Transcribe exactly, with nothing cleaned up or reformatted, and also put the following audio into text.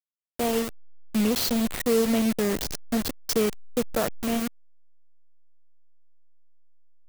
Day, mission crew members conducted department